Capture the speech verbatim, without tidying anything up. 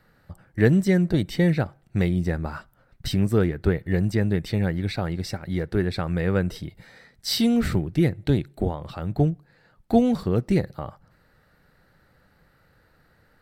人间对天上没意见吧？平仄也对，人间对天上一个上一个下也对得上，没问题。清暑殿对广寒宫，宫和殿啊，